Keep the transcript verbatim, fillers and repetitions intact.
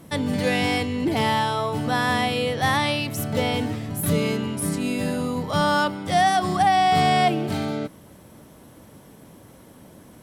Wondering how my life's been since you walked away.